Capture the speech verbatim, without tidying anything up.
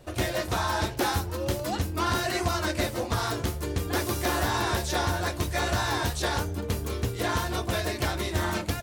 ¿Qué le falta? Marihuana que fumar. La cucaracha, la cucaracha, ya no puede caminar.